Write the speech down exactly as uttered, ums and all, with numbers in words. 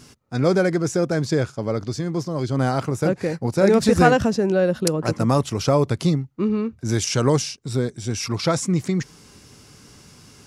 אני לא יודע לגבי סרט ההמשך, אבל הקדושים מבוסטון הראשון היה אחלה סרט. אוקיי. אני מבטיחה לך שאני לא אלך לראות אותו. את אמרת שלושה עותקים, זה שלושה סניפים